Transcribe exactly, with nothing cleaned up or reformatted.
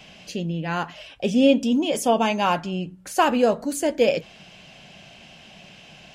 အခြေအနေကအရင်ဒီနှစ်အစောပိုင်းကဒီစပြီးတော့ကူးစက်တဲ့